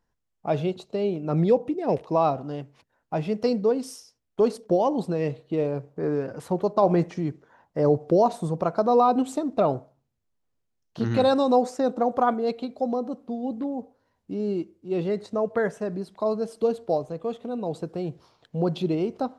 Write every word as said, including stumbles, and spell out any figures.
A gente tem, na minha opinião, claro, né? A gente tem dois, dois polos, né? Que é, é, são totalmente é, opostos, um para cada lado, e um centrão. Que Uhum. querendo ou não, o centrão para mim é quem comanda tudo e, e a gente não percebe isso por causa desses dois polos, né? Que hoje, querendo ou não, você tem uma direita